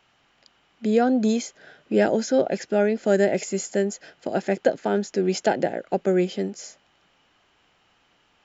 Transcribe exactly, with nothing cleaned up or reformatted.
beyond this we are also exploring further assistance for affected farms to restart their operations